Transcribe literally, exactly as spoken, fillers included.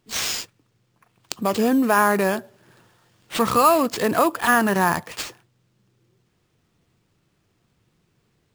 wat hun waarde vergroot en ook aanraakt.